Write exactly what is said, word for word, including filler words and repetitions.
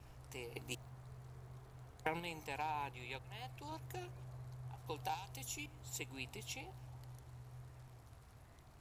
di realmente Radio Yoga Network. Ascoltateci, seguiteci